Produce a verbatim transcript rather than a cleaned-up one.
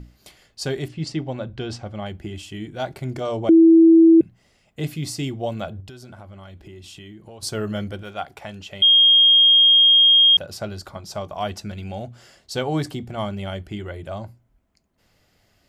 So if you see one that does have an I P issue, that can go away. If you see one that doesn't have an I P issue, also remember that that can change, that sellers can't sell the item anymore. So always keep an eye on the I P radar.